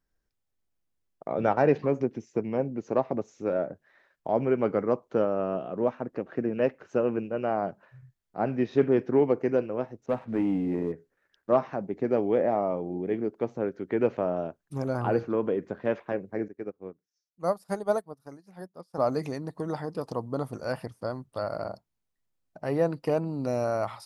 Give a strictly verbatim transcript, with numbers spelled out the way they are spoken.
انا عارف نزلة السمان بصراحة، بس آه، عمري ما جربت آه، اروح اركب خيل هناك، بسبب ان انا عندي شبه تروما كده، ان واحد صاحبي راح قبل كده ووقع ورجله اتكسرت وكده، ف يا لهوي. عارف اللي هو بقيت اخاف حاجه من حاجه زي كده خالص. لا بس خلي بالك، ما تخليش الحاجات تأثر عليك، لأن كل الحاجات دي ربنا في الآخر، فاهم؟ فأيا كان آه،